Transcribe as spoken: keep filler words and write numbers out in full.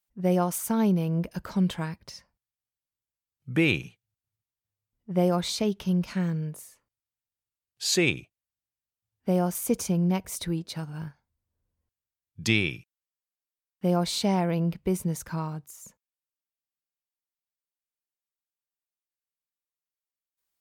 They are signing a contract. B. They are shaking hands. C. They are sitting next to each other. D. They are sharing business cards.